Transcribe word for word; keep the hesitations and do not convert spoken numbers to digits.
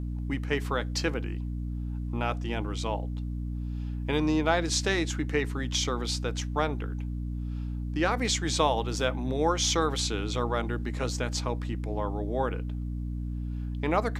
we pay for activity, not the end result. And in the United States, we pay for each service that's rendered. The obvious result is that more services are rendered because that's how people are rewarded. In other